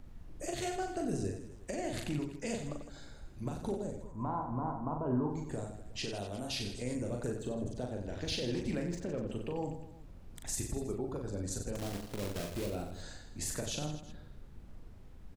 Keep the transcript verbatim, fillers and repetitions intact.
איך האמנת לזה? איך? כאילו, איך? מה, מה קורה? מה, מה, מה בלוגיקה של ההבנה של אין דבר כזה צורה מובטחת? ואחרי שהעליתי לאינסטגרם את אותו סיפור בבוקרשט, אז אני אספר מה אני כתוב על דעתי על העסקה שם,